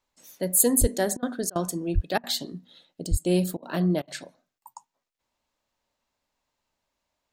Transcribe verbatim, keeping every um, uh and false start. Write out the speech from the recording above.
that since it does not result in reproduction, it is therefore unnatural.